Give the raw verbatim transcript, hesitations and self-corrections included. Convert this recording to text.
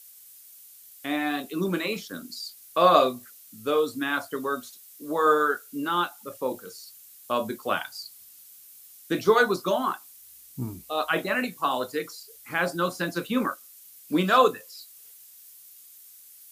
and illuminations of those masterworks were not the focus of the class. The joy was gone. Hmm. Uh, identity politics has no sense of humor. We know this.